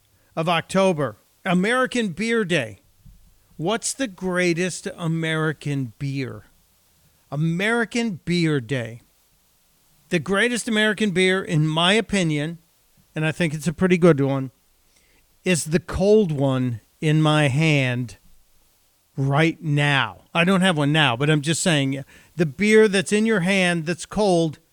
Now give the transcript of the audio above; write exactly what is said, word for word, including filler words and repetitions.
of October, American Beer Day. What's the greatest American beer? American Beer Day. The greatest American beer, in my opinion, and I think it's a pretty good one, is the cold one in my hand right now. I don't have one now, but I'm just saying the beer that's in your hand that's cold